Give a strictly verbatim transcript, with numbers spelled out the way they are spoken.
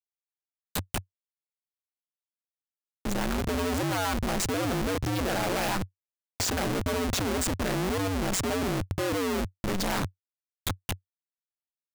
sakamakon zuma masu launin baki da rawaya suna gudanar cewa su furanni masu launin kore da ja